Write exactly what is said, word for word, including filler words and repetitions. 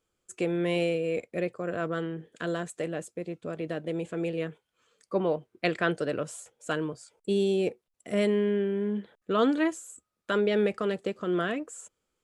que me recordaban a las de la espiritualidad de mi familia, como el canto de los salmos. Y en Londres también me conecté con Mags.